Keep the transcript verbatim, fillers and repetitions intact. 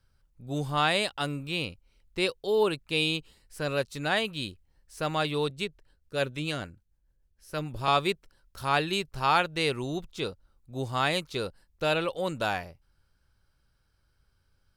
गुहाएं अंगें ते होर केईं संरचनाएं गी समायोजित करदियां न, संभावित खाल्ली थाह्‌र दे रूप च गुहाएं च तरल होंदा ऐ।